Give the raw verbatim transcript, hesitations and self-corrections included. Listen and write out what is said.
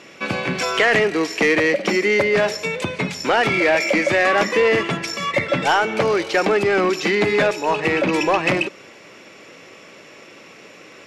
Querendo querer, queria, Maria quisera ter a noite, amanhã, o dia, morrendo, morrendo.